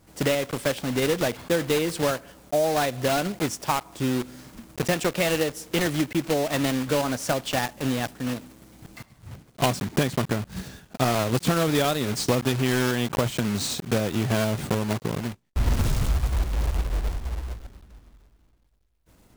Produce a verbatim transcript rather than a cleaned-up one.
Today I professionally dated. Like, there are days where all I've done is talk to potential candidates, interview people, and then go on a cell chat in the afternoon. Awesome. Thanks, Marco. Uh, let's turn it over to the audience. Love to hear any questions that you have for Marco or me.